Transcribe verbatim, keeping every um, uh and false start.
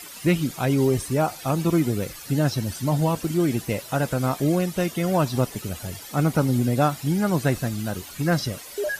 ぜひ iOS や Android でフィナンシェのスマホアプリを入れて新たな応援体験を味わってください。あなたの夢がみんなの財産になるフィナンシェ。